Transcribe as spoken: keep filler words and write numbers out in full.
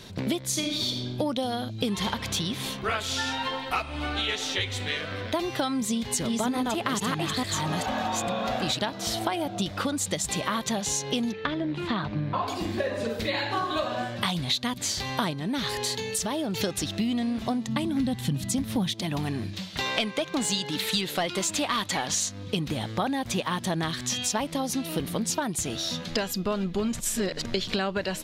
Witzig oder interaktiv? Brush up, ihr Shakespeare. Dann kommen Sie zur Bonner Theaternacht. Die Stadt feiert die Kunst des Theaters in allen Farben. Auf die Plätze, fertig, los! Eine Stadt, eine Nacht, zweiundvierzig Bühnen und hundertfünfzehn Vorstellungen. Entdecken Sie die Vielfalt des Theaters in der Bonner Theaternacht zweitausendfünfundzwanzig. Das Bonn-Bunze, ich glaube, das